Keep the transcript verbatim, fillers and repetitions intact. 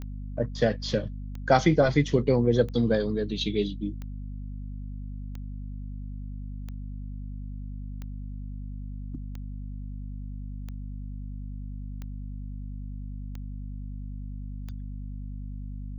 अच्छा, अच्छा। काफ़ी काफ़ी छोटे होंगे जब तुम गए होंगे ऋषिकेश भी।